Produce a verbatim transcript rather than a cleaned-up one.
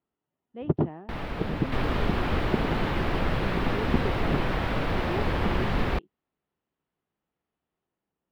Later, the